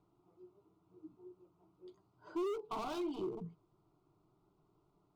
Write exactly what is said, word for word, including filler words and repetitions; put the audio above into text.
Who are you?